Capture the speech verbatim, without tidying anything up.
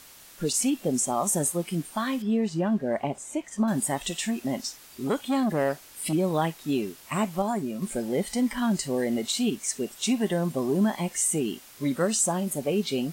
perceived themselves as looking five years younger at six months after treatment. Look younger, feel like you. Add volume for lift and contour in the cheeks with Juvederm Voluma X C. Reverse signs of aging